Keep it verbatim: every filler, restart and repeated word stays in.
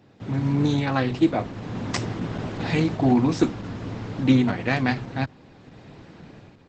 มันมีอะไรที่แบบให้กูรู้สึกดีหน่อยได้ไหมนะ